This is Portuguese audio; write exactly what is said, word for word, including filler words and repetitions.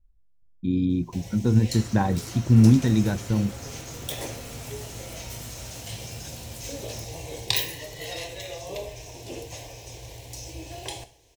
e com tantas necessidades e com muita ligação.